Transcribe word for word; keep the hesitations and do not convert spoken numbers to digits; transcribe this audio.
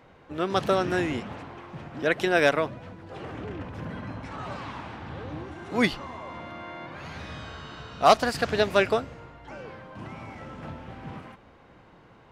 No he matado a nadie. ¿Y ahora quién la agarró? ¡Uy! ¿Otra vez Capitán Falcon?